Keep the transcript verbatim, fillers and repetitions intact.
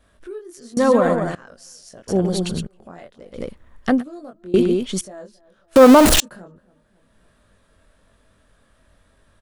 Prudence is nowhere in the house, said Ormiston quietly, and will not be, she says, for a month to come.